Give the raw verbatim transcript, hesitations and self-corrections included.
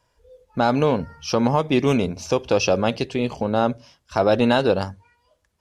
ممنون. شماها بیرونین. صبح تا شب. من که تو این خونه‌ام خبری ندارم.